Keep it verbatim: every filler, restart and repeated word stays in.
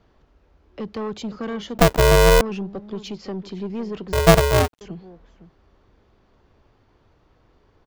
Это очень хорошо, так как мы можем подключить сам телевизор к Sberbox.